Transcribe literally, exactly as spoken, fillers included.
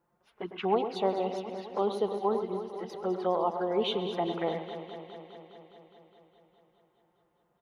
The Joint Service Explosive Ordnance Disposal Operations Center.